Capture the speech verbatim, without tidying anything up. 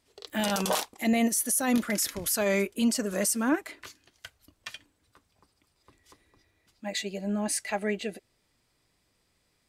Um, and then it's the same principle. So into the Versamark. Make sure you get a nice coverage of